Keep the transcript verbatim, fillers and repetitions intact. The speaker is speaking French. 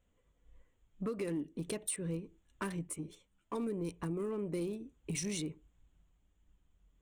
Bogle est capturé, arrêté, emmené à Morant Bay et jugé.